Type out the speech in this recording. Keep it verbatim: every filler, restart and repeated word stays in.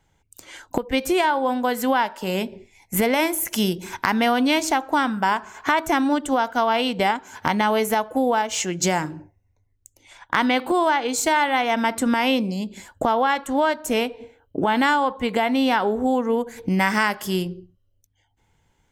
Kupitia uongozi wake, Zelensky ameonyesha kwamba hata mtu wa kawaida anaweza kuwa shujaa. Amekuwa ishara ya matumaini kwa watu wote wanaopigania uhuru na haki.